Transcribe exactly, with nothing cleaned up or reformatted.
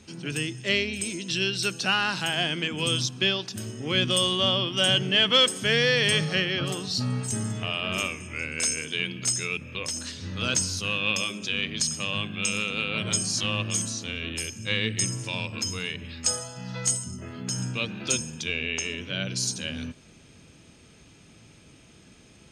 Through the ages of time, it was built with a love that never fails. I've read in the good book that some day's coming, and some say it ain't far away. But the day that it stands